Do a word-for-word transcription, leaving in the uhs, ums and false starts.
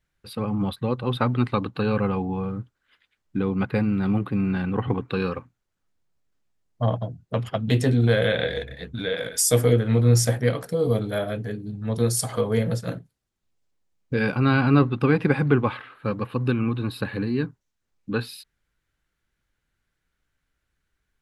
سواء مواصلات او ساعات بنطلع بالطياره لو لو المكان ممكن نروحه بالطياره. اه اه طب حبيت ال- ال- السفر للمدن الساحلية أكتر ولا للمدن الصحراوية مثلا؟ آه، انا انا بطبيعتي بحب البحر فبفضل المدن الساحليه. بس